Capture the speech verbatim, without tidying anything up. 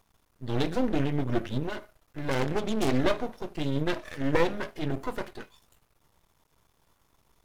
Dans l'exemple de l'hémoglobine, la globine est l'apoprotéine, l'hème est le cofacteur.